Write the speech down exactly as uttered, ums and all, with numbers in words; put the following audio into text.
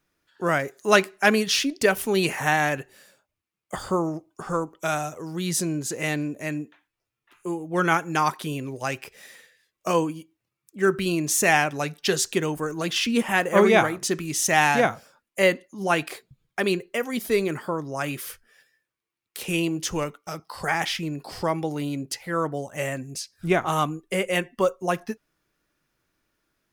Right. Like, I mean, she definitely had her her uh, reasons, and and we're not knocking like, oh, you're being sad, like just get over it. Like, she had every oh, yeah. right to be sad. Yeah. And like, I mean, everything in her life came to a, a crashing, crumbling, terrible end. Yeah. Um. And, and but like the